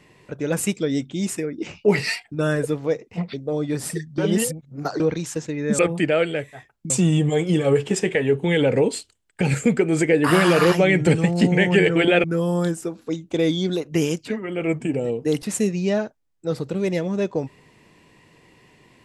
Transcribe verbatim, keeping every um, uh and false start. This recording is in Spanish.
partió la cicla, oye, ¿qué hice, oye? Uy, No, eso fue, no, yo sí, yo ni ¿alguien? me dio risa ese se ha video. tirado en la... No. Sí, man, y la vez que se cayó con el arroz, cuando, cuando se cayó con el arroz, man, Ay, en toda la esquina no, que dejó el no, arroz, no, eso fue increíble. De hecho, dejó el arroz tirado. de hecho ese día nosotros veníamos de comprar